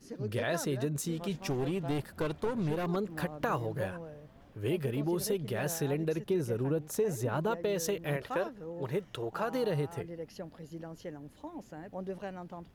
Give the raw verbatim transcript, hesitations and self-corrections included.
Gas agency की चोरी देखकर तो मेरा मन खट्टा हो गया। वे गरीबों से गैस सिलेंडर की ज़रूरत से ज़्यादा पैसे ऐंठकर उन्हें धोखा दे रहे थे।